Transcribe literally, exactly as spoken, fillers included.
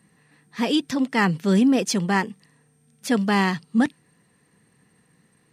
Hãy thông cảm với mẹ chồng bạn. Chồng bà mất